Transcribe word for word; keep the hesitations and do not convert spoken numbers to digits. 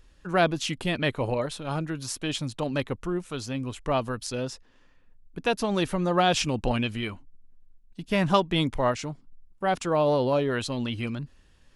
Rabbits you can't make a horse. A hundred suspicions don't make a proof, as the English proverb says. But that's only from the rational point of view. You can't help being partial, for after all, a lawyer is only human.